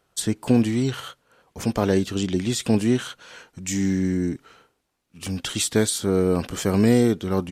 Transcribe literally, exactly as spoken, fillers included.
c'est conduire, au fond par la liturgie de l'Église, conduire du d'une tristesse un peu fermée, de l'ordre